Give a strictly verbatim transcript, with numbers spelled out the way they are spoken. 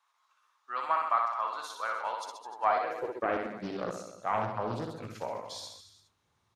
Roman bathhouses were also provided for private villas, townhouses and forts.